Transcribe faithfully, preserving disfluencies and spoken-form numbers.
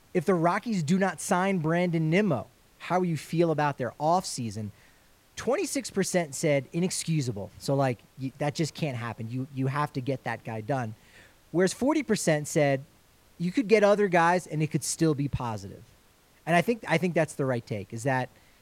If the Rockies do not sign Brandon Nimmo, how you feel about their offseason, twenty-six percent said inexcusable. So, like, you, that just can't happen. You you have to get that guy done. Whereas forty percent said you could get other guys and it could still be positive. And I think I think that's the right take, is that